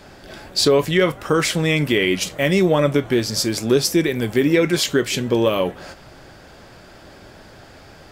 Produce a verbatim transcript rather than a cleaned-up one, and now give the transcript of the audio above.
So if you have personally engaged any one of the businesses listed in the video description below,